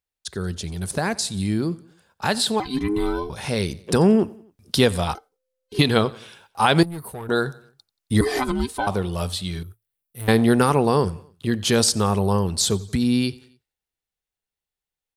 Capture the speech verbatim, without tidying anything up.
discouraging. And if that's you, I just want you to know, hey, don't give up. You know, I'm in your corner. Your Heavenly Father loves you, and you're not alone. You're just not alone. So be